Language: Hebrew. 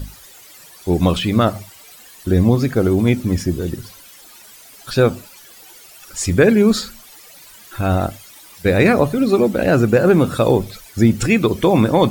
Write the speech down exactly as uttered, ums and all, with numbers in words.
ומרשימה למוזיקה לאומית מסיבליוס. עכשיו, סיבליוס, הבעיה, או אפילו זו לא בעיה, זה בעיה במרכאות. זה הטריד אותו מאוד,